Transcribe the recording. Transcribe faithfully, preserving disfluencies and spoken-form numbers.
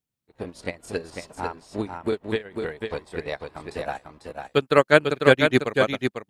circumstances, um, we, we're very, very pleased with the outcome today. Bentrokan terjadi di perempatan